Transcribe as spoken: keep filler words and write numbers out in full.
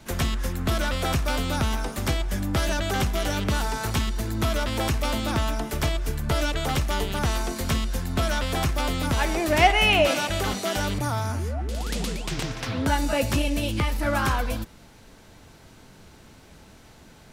Are you ready? Lamborghini and Ferrari.